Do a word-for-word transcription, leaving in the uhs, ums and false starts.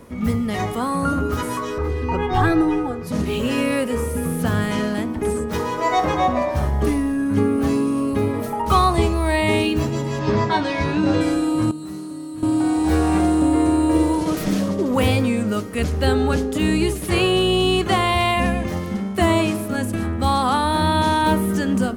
Midnight falls upon the ones who hear the silence. Through falling rain on the roof. When you look at them, what do you see there? Faceless, lost into